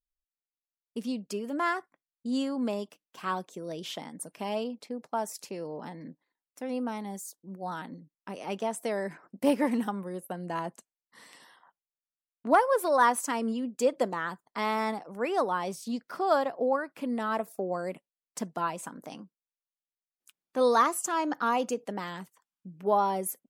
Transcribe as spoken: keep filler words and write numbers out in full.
If you do the math, you make calculations, okay? two plus two and three minus one. I, I guess they're bigger numbers than that. When was the last time you did the math and realized you could or could not afford to buy something? The last time I did the math was